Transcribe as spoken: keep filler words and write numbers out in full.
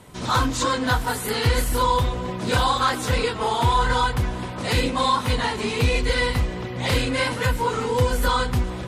همچون نفس صبح یا قطره باران، ای ماه ندیده، ای مهر فروزان،